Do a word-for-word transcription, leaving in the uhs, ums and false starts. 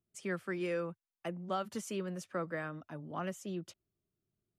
here for you. I'd love to see you in this program. I want to see you. T-